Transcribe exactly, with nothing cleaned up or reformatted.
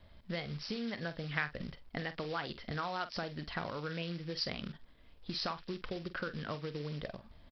Then, seeing that nothing happened, and that the light and all outside the tower remained the same, he softly pulled the curtain over the window.